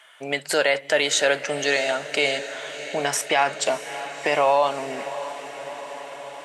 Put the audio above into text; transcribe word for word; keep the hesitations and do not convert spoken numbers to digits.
in mezz'oretta riesci a raggiungere anche una spiaggia, però non,